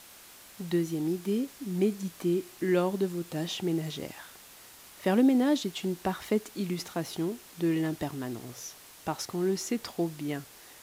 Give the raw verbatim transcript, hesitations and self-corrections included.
Deuxième idée, méditez lors de vos tâches ménagères. Faire le ménage est une parfaite illustration de l'impermanence, parce qu'on le sait trop bien.